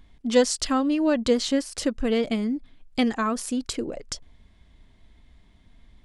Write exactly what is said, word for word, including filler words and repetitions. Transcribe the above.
Just tell me what dishes to put it in, and I'll see to it.